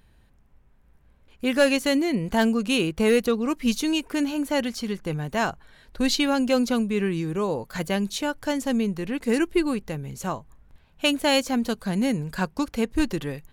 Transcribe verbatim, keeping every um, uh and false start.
일각에서는 당국이 대외적으로 비중이 큰 행사를 치를 때마다 도시 환경 정비를 이유로 가장 취약한 서민들을 괴롭히고 있다면서 행사에 참석하는 각국 대표들을